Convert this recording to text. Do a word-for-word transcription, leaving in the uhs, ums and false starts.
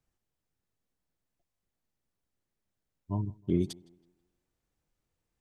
Ngon. Chị